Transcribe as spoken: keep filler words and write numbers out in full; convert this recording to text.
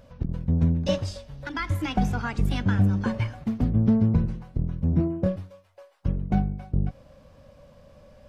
Bitch, I'm about to smack you so hard your tampon's gonna pop out.